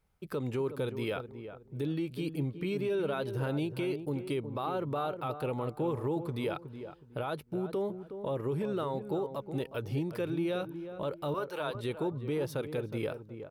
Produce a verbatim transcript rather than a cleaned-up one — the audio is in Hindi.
कमजोर कर दिया। दिल्ली की इंपीरियल राजधानी के उनके बार बार आक्रमण को रोक दिया, राजपूतों और रोहिल्लाओं को अपने अधीन कर लिया और अवध राज्य को बेअसर कर दिया।